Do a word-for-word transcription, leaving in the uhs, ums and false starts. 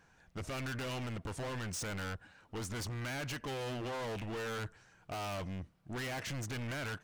the Thunderdome and the Performance Center was this magical world where um, reactions didn't matter.